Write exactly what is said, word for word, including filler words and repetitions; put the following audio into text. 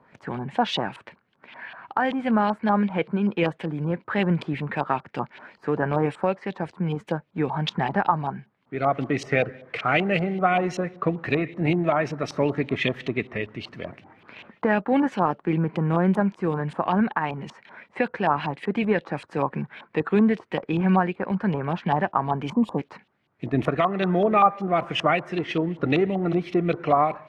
Sanktionen verschärft. All diese Maßnahmen hätten in erster Linie präventiven Charakter, so der neue Volkswirtschaftsminister Johann Schneider-Ammann. Wir haben bisher keine Hinweise, konkreten Hinweise, dass solche Geschäfte getätigt werden. Der Bundesrat will mit den neuen Sanktionen vor allem eines: für Klarheit für die Wirtschaft sorgen, begründet der ehemalige Unternehmer Schneider-Ammann diesen Schritt. In den vergangenen Monaten war für schweizerische Unternehmungen nicht immer klar,